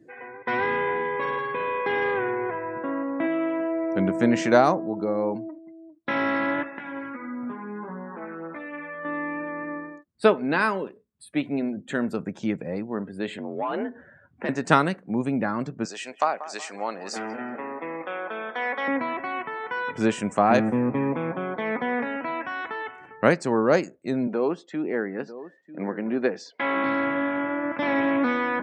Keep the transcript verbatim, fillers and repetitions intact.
And to finish it out, we'll go. So now, speaking in terms of the key of A, we're in position one, pentatonic, moving down to position five. Position one is position five. Right, so we're right in those two areas, and we're going to do this.